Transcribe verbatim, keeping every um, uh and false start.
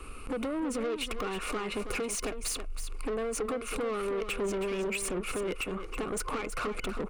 The door was reached by a flight of three steps, and there was a good floor on which was arranged some furniture that was quite comfortable.